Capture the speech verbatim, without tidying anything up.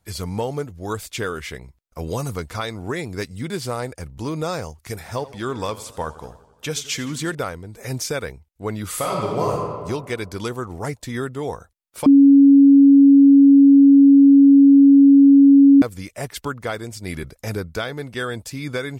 is a moment worth cherishing. A one-of-a-kind ring that you design at Blue Nile can help your love sparkle. Just choose your diamond and setting. When you found the one, you'll get it delivered right to your door. Have the expert guidance needed and a diamond guarantee that ensures